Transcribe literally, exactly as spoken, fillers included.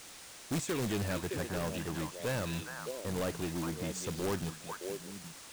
We certainly didn't have the technology to reach them, and likely we would be subordinate